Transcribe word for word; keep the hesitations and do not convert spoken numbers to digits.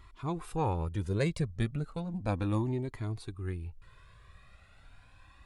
How far do the later biblical and Babylonian accounts agree?